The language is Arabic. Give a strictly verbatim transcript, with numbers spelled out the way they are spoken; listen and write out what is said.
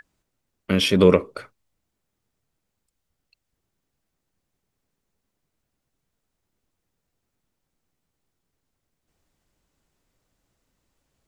ماشي دورك.